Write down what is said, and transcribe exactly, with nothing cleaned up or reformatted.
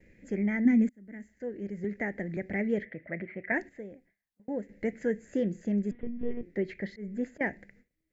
Анализ образцов и результатов для проверки квалификации ГОСТ пятьсот семь семьдесят девять точка шестьдесят.